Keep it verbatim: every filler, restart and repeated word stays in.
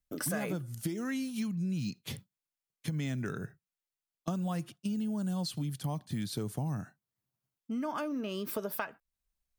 So. We have a very unique commander, unlike anyone else we've talked to so far. Not only for the fact